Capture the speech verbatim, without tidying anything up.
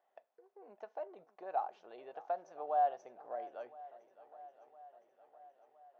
Mm, defending's good, actually. The defensive awareness isn't great, though.